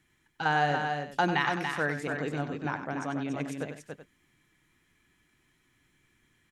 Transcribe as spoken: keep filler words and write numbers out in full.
uh, a Mac, for example, even though Mac runs on Unix, but